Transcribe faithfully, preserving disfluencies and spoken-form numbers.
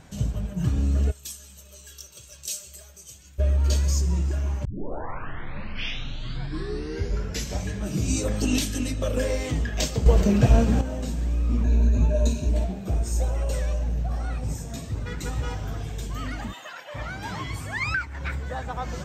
Kahit mahirap tuloy-tuloy pa rin, eto pa kailangan.